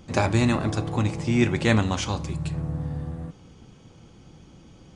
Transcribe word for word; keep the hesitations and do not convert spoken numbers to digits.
تعبانة وامتى بتكون كتير بكامل نشاطك.